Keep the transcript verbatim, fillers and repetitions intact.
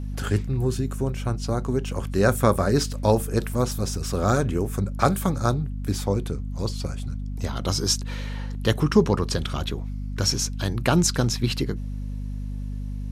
dritten Musikwunsch Hantzakowitsch, auch der verweist auf etwas, was das Radio von Anfang an bis heute auszeichnet. Ja, das ist der Kulturproduzent Radio. Das ist ein ganz, ganz wichtiger